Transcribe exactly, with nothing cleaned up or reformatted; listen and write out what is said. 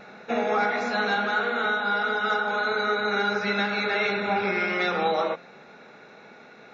أحسن ما أنزل إليكم من ربكم